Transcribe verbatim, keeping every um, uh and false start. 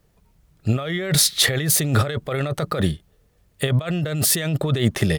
ନଇଏଡ୍ସ ଛେଳି ସିଂହରେ ପରିଣତ କରି ଏବାନ୍‌ଡାନ୍ସିଆଙ୍କୁ ଦେଇଥିଲେ।